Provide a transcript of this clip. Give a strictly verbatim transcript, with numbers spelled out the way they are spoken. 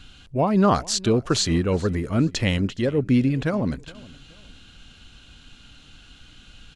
Why not still proceed over the untamed yet obedient element?